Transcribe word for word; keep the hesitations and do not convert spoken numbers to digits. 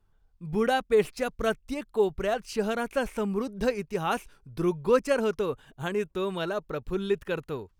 बुडापेस्टच्या प्रत्येक कोपऱ्यात शहराचा समृद्ध इतिहास दृग्गोचर होतो आणि तो मला प्रफुल्लित करतो.